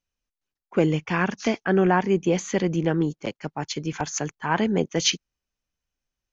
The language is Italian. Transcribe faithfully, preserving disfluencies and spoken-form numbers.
Quelle carte hanno l'aria di essere dinamite capace di far saltare mezza città.